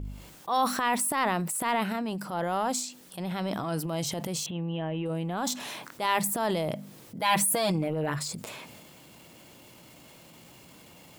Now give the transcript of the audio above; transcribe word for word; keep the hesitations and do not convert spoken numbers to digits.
آخر سرم سر همین کاراش، یعنی همین آزمایشات شیمیایی و ایناش، در سال در سن ببخشید